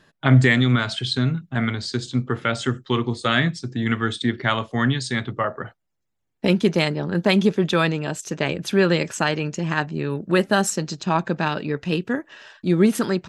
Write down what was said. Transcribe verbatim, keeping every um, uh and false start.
I'm Daniel Masterson. I'm an assistant professor of political science at the University of California, Santa Barbara. Thank you, Daniel, and thank you for joining us today. It's really exciting to have you with us and to talk about your paper. You recently